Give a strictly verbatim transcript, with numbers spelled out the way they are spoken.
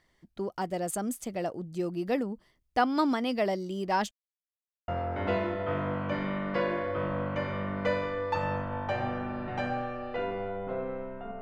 ಮತ್ತು ಅದರ ಸಂಸ್ಥೆಗಳ ಉದ್ಯೋಗಿಗಳು ತಮ್ಮ ಮನೆಗಳಲ್ಲಿ ರಾಷ್ಟ್ರ